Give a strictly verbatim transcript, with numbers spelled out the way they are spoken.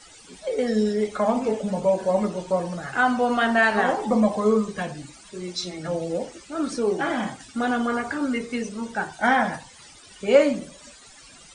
Eh, quand on come about for me before me. Ambo mandala. Oh, Bamako yolu tabi. Oh, I'm so. Ah, mana mana come the Facebook. Ah, hey.